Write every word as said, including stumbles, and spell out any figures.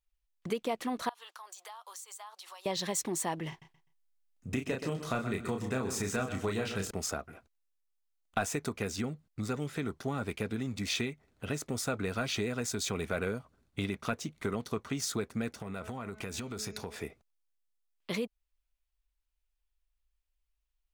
Decathlon Travel candidat au César du voyage responsable. Decathlon Travel est candidat au César du voyage responsable. À cette occasion, nous avons fait le point avec Adeline Duché, responsable R H et R S E sur les valeurs et les pratiques que l'entreprise souhaite mettre en avant à l'occasion de ces trophées.